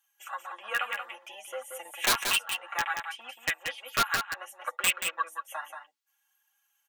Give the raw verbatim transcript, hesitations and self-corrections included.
Formulierungen wie diese sind fast eine Garantie für nicht vorhandenes Problembewusstsein.